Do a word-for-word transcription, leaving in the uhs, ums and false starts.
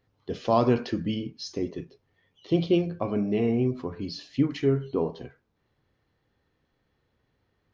The father-to-be stated, thinking of a name for his future daughter.